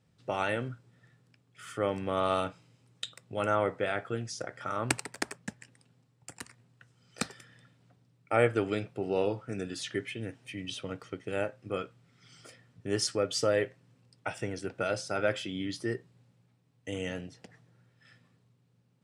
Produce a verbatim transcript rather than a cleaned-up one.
buy them from uh, one hour backlinks dot com. I have the link below in the description if you just want to click that, but this website I think is the best. I've actually used it, and